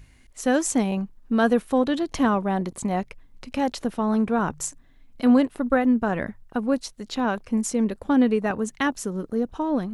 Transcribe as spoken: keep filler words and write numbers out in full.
So saying, Mother folded a towel round its neck to catch the falling drops, and went for bread and butter, of which the child consumed a quantity that was absolutely appalling.